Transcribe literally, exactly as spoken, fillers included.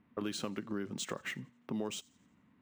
or at least some degree of instruction. The more